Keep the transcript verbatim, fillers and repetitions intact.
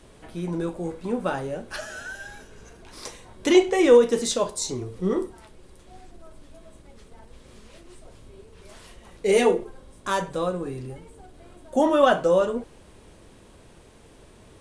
Aqui no meu corpinho vai, ó. trinta e oito esse shortinho. Hum? Eu adoro ele. Como eu adoro